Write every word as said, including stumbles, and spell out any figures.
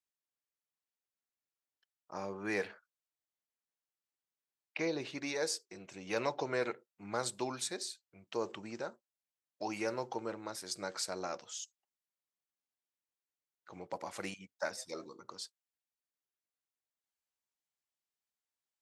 A ver, ¿qué elegirías entre ya no comer más dulces en toda tu vida o ya no comer más snacks salados? Como papas fritas y alguna cosa.